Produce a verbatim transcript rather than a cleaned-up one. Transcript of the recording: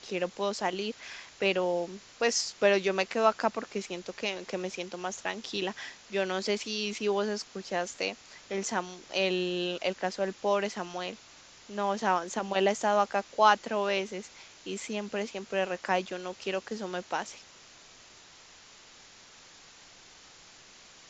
quiero puedo salir, pero pues, pero yo me quedo acá porque siento que, que me siento más tranquila. Yo no sé si, si vos escuchaste el, Samu- el, el caso del pobre Samuel. No, Sa- Samuel ha estado acá cuatro veces y siempre, siempre recae. Yo no quiero que eso me pase.